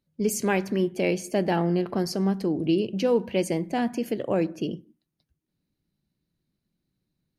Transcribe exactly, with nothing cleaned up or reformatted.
L-smart meters ta' dawn il-konsumaturi ġew ippreżentati fil-qorti.